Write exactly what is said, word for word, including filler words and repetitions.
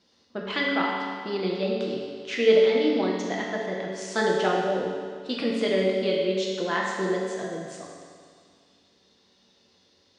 When Pencroft, being a Yankee, treated any one to the epithet of son of John Bull, he considered he had reached the last limits of insult.